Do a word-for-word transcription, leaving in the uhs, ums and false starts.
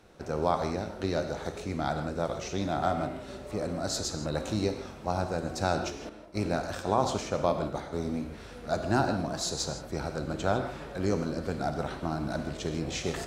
واعية، قيادة حكيمة على مدار عشرين عاما في المؤسسة الملكية، وهذا نتاج إلى إخلاص الشباب البحريني أبناء المؤسسة في هذا المجال. اليوم الابن عبد الرحمن عبد الجليل الشيخ